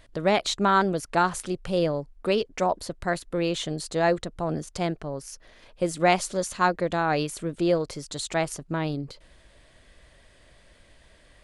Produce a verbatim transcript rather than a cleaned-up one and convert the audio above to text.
The wretched man was ghastly pale. Great drops of perspiration stood out upon his temples. His restless, haggard eyes revealed his distress of mind.